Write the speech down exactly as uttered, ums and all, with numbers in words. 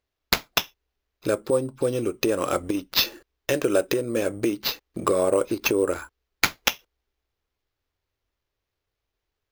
Lapwony pwonyo lutino abic ento latin me abic goro i cura.